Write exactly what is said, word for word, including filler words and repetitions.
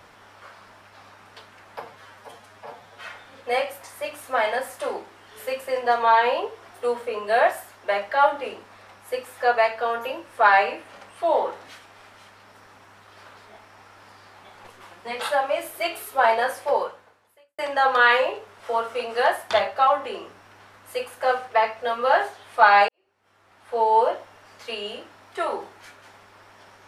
Next, six minus two. six in the mind, two fingers, back counting. six का back counting, five, four. Next sum is six minus four. six in the mind, four fingers, back counting. six का back number, five, four, three, two.